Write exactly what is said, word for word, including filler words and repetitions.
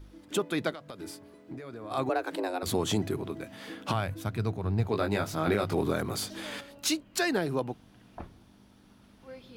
ちょっと痛かったです。ではではあぐらかきながら送信ということで、はい、酒どころ猫だにゃさんありがとうございます。ちっちゃいナイフは僕